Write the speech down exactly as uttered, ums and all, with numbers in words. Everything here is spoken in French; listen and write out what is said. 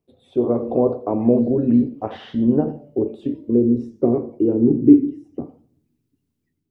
se rencontre en Mongolie, en Chine, au Turkménistan et en Ouzbékistan.